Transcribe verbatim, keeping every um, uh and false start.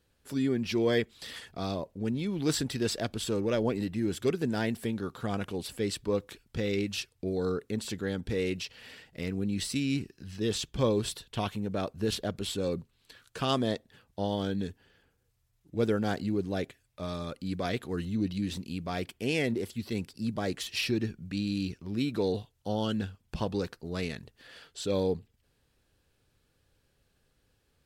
Hopefully you enjoy. Uh, when you listen to this episode, what I want you to do is go to the Nine Finger Chronicles Facebook page or Instagram page, and when you see this post talking about this episode, comment on whether or not you would like uh, e-bike or you would use an e-bike, and if you think e-bikes should be legal on public land. So